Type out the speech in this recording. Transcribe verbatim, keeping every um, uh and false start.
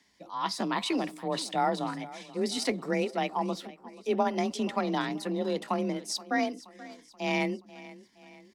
Awesome. I actually went four stars on it. It was just a great, like, almost it won nineteen twenty-nine, so nearly a twenty-minute sprint, and